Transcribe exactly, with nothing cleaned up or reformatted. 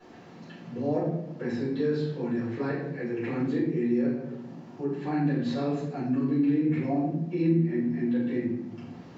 Bored passengers for their flight at the transit area would find themselves unknowingly drawn in and entertained.